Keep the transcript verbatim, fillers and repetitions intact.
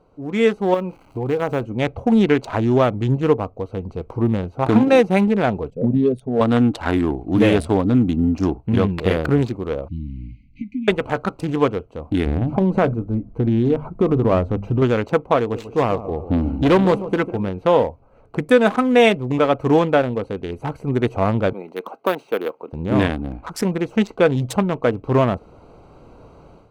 우리의 소원 노래 가사 중에 통일을 자유와 민주로 바꿔서 이제 부르면서 학내에서 행진을 한 거죠. 우리의 소원은 자유, 우리의 네. 소원은 민주 이렇게 음, 네, 그런 식으로요. 음. 이제 발칵 뒤집어졌죠. 예. 형사들이 학교로 들어와서 주도자를 체포하려고 시도하고 음. 이런 모습들을 보면서 그때는 학내에 누군가가 들어온다는 것에 대해서 학생들의 저항감이 이제 컸던 시절이었거든요. 네네. 학생들이 순식간에 이천 명까지 불어났어요.